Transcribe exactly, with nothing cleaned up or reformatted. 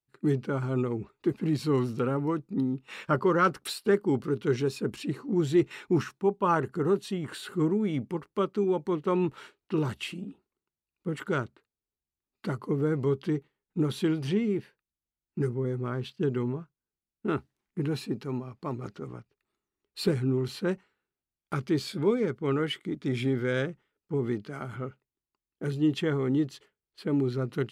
vytáhnou. Ty prý jsou zdravotní, akorát k vzteku, protože se při chůzi už po pár krocích schrují pod patu a potom tlačí. Počkat, takové boty nosil dřív, nebo je má ještě doma? Hm, kdo si to má pamatovat? Sehnul se a ty svoje ponožky, ty živé, povytáhl. A z ničeho nic se mu zatočil